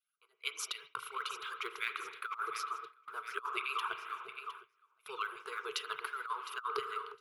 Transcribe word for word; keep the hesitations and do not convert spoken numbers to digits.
In an instant, the fourteen hundred regular guards, numbered only eight hundred, Fuller, their lieutenant colonel, fell dead.